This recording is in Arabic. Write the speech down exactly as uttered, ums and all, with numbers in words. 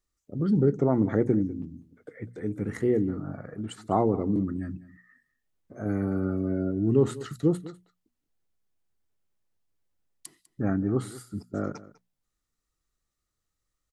بريزون بريك طبعا من الحاجات ال- الت- التاريخيه اللي اللي مش هتتعوض عموما يعني. آه ولوست، شفت لوست؟ يعني بص انت،